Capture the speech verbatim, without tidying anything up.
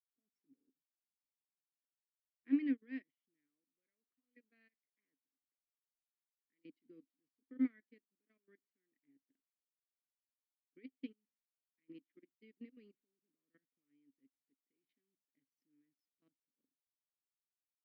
Possible. I'm in a rush now, but I'll call you back ASAP. I need to go to the supermarket, but I'll return ASAP. Greetings. I need to receive new infos about our clients' expectations as soon as possible.